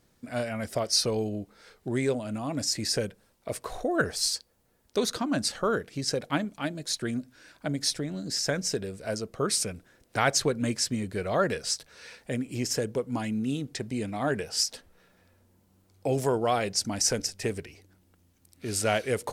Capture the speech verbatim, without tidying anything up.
and I thought so real and honest. He said, of course, those comments hurt. He said, I'm I'm extreme I'm extremely sensitive as a person. That's what makes me a good artist. And he said, but my need to be an artist overrides my sensitivity. Is that, of